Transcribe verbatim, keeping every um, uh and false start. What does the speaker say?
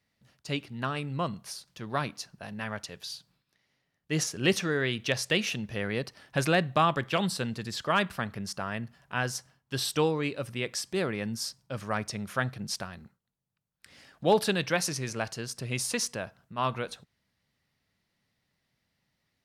take nine months to write their narratives. This literary gestation period has led Barbara Johnson to describe Frankenstein as the story of the experience of writing Frankenstein. Walton addresses his letters to his sister, Margaret